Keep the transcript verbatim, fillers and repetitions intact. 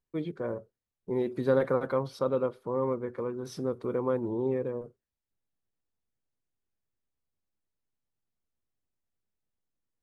Pude, cara. E pisar naquela calçada da fama, ver aquelas assinaturas maneiras.